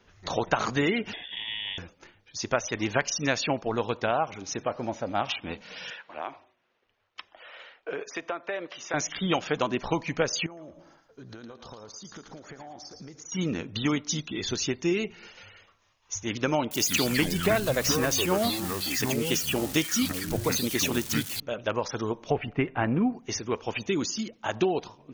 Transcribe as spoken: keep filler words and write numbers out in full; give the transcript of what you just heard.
trop tardé. Je ne sais pas s'il y a des vaccinations pour le retard, je ne sais pas comment ça marche, mais voilà. Euh, c'est un thème qui s'inscrit en fait dans des préoccupations de notre cycle de conférences médecine, bioéthique et société. C'est évidemment une question médicale, la vaccination, c'est une question d'éthique. Pourquoi c'est une question d'éthique ? Ben, d'abord, ça doit profiter à nous et ça doit profiter aussi à d'autres.